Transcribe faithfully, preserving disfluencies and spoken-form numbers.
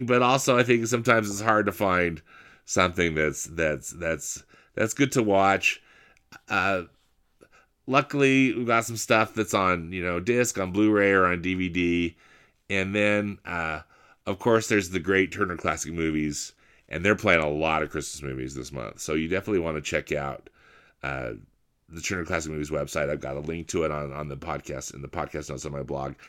but also I think sometimes it's hard to find something that's that's that's that's good to watch. Uh, luckily, we've got some stuff that's on, you know, disc, on Blu-ray, or on D V D, and then uh, of course there's the great Turner Classic Movies, and they're playing a lot of Christmas movies this month, so you definitely want to check out uh, the Turner Classic Movies website. I've got a link to it on, on the podcast, in the podcast notes on my blog.